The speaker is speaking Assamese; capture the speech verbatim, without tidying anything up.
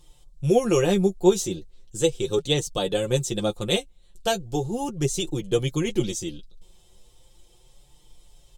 মোৰ ল'ৰাই মোক কৈছিল যে শেহতীয়া স্পাইডাৰ-মেন চিনেমাখনে তাক বহুত বেছি উদ্যমী কৰি তুলিছিল।